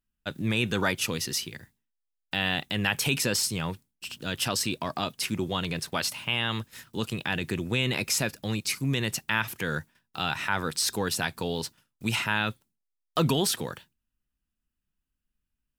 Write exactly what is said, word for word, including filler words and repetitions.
made the right choices here. Uh, and that takes us, you know, uh, Chelsea are up two to one against West Ham, looking at a good win, except only two minutes after uh, Havertz scores that goal, we have a goal scored.